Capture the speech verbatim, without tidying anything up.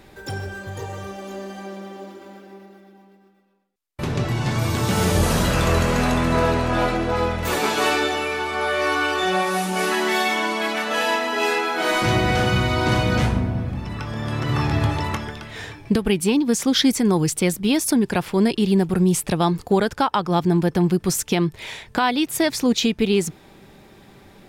Добрый день, вы слушаете новости эс би эс, у микрофона Ирина Бурмистрова. Коротко о главном в этом выпуске. Коалиция в случае переизбрания